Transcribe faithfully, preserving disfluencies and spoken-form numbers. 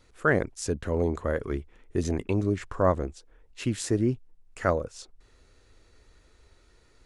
France, said Tarling quietly, is an English province. Chief city, Calais.